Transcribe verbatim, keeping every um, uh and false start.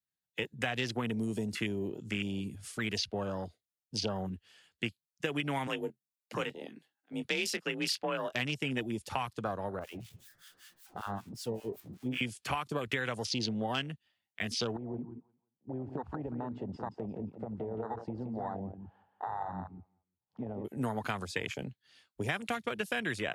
it, that is going to move into the free to spoil zone be, that we normally would put it in. I mean, basically, we spoil anything that we've talked about already. Um, so we've talked about Daredevil season one, and so we would we would feel free to mention something in, from Daredevil season one. Um, you know, normal conversation. We haven't talked about Defenders yet.